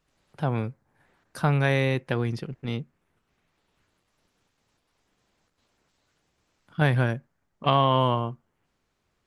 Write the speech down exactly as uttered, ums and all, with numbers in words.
多分考えた方がいいんでしょうね。はいはい。ああ、